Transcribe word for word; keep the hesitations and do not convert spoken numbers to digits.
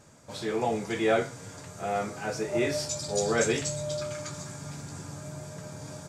Obviously a long video um, as it is already.